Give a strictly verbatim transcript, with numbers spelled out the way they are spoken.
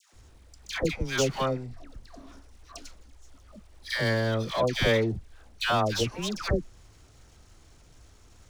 Taking this one. And okay. Now, uh, the thing